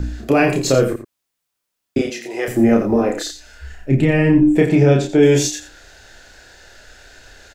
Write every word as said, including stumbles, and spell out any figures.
blankets over each. You can hear from the other mics. Again, fifty hertz boost.